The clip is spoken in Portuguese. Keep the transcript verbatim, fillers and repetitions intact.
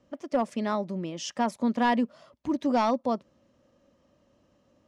até ao final do mês. Caso contrário, Portugal pode